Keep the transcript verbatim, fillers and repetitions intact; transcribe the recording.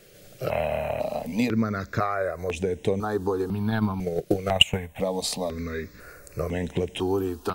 Nirmana Kaja, možda je to najbolje, mi nemamo u našoj pravoslavnoj nomenklaturi